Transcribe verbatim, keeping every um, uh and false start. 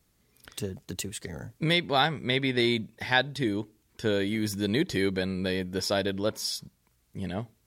to the tube screamer. Maybe well, maybe they had to to use the new tube, and they decided let's you know